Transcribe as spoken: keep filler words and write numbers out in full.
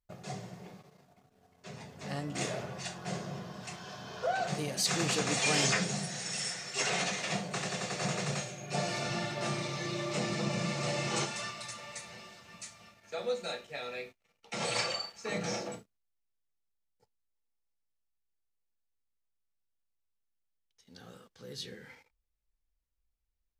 And uh, the uh, Screams will be playing. Someone's not counting. Six. You know, plays your